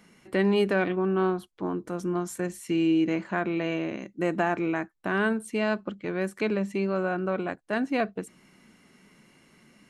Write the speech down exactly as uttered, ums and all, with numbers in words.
He tenido algunos puntos, no sé si dejarle de dar lactancia, porque ves que le sigo dando lactancia, pues